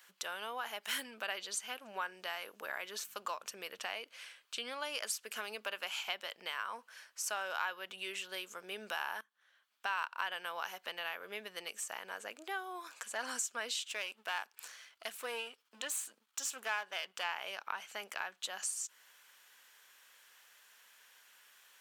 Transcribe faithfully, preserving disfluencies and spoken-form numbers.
don't know what happened, but I just had one day where I just forgot to meditate. Generally, it's becoming a bit of a habit now, so I would usually remember, but I don't know what happened, and I remember the next day, and I was like, no, because I lost my streak. But if we dis- disregard that day, I think I've just